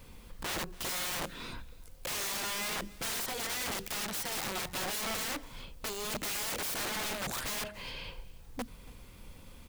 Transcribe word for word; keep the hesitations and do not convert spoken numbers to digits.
porque eh, más allá de dedicarse a la academia y de ser una mujer